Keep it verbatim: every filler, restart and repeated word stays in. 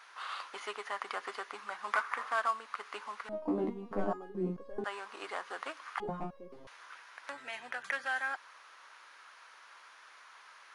इसी के साथ इजाजत चाहती हूँ। मैं हूँ डॉक्टर ज़ारा, उम्मीद करती हूँ कि आपको मेरी करामत की इजाजत है। मैं हूँ डॉक्टर ज़ारा।